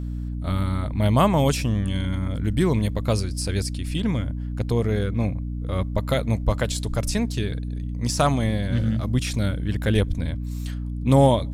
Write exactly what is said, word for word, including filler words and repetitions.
Моя мама очень любила мне показывать советские фильмы, которые, ну, по, ну, по качеству картинки не самые mm-hmm. обычно великолепные. Но